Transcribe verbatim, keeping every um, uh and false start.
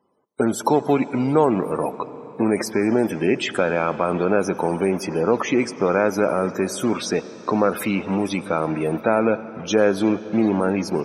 în scopuri non-rock. Un experiment, deci, care abandonează convențiile rock și explorează alte surse, cum ar fi muzica ambientală, jazzul, minimalismul.